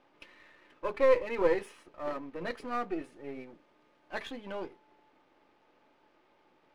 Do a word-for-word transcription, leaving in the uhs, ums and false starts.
Okay, anyways, um, the next knob is a, actually, you know,